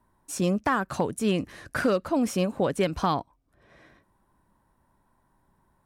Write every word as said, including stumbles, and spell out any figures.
型大口径可控型火箭炮。